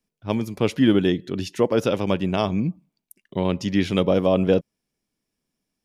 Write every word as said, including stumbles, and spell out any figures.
haben wir uns ein paar Spiele überlegt und ich droppe jetzt einfach mal die Namen und die, die schon dabei waren, werden